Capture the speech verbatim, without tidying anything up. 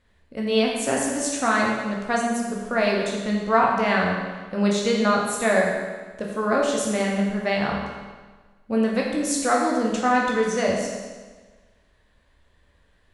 In the excess of his triumph in the presence of the prey which had been brought down and which did not stir, the ferocious man had prevailed. When the victim struggled and tried to resist,